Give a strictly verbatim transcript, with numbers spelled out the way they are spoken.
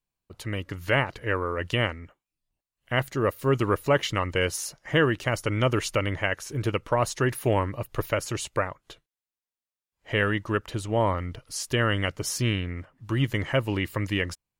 to make that error again. After a further reflection on this, Harry cast another stunning hex into the prostrate form of Professor Sprout. Harry gripped his wand, staring at the scene, breathing heavily from the